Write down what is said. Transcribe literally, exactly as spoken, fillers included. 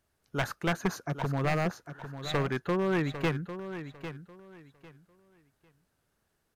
Las clases acomodadas, sobre todo de Viken,